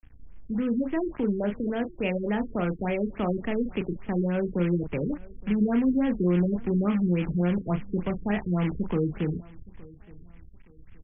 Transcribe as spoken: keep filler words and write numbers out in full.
দুই হাজাৰ ষোল্ল চনত কেৰালা চৰকাৰে চৰকাৰী চিকিৎসালয়ৰ জৰিয়তে বিনামূলীয়া যৌন পুনঃ নিৰ্ধাৰণ অস্ত্ৰোপচাৰ আৰম্ভ কৰিছিল।